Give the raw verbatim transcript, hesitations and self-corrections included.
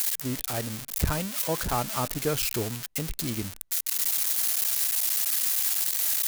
weht einem kein orkanartiger Sturm entgegen.